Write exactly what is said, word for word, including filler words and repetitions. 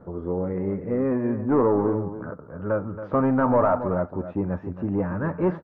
E, e loro sono innamorati della cucina siciliana e